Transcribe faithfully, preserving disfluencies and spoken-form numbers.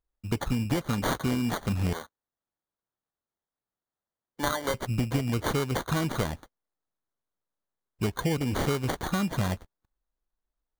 between different streams from here. Now let's begin with service contract. Recording service contract.